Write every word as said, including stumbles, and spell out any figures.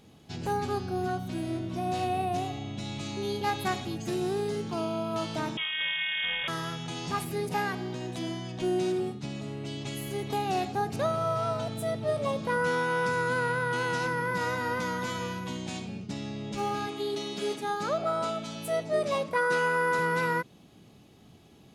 遠くを踏んで宮崎空港がバスさんじゅっぷんスケート場潰れたボーディング場も潰れた